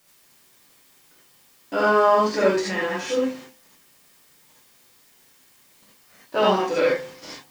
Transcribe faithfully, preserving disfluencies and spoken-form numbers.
Uh, let's go ten, actually. That'll have to work.